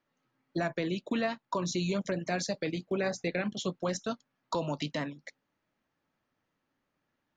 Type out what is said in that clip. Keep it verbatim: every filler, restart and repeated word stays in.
La película consiguió enfrentarse a películas de gran presupuesto como "Titanic".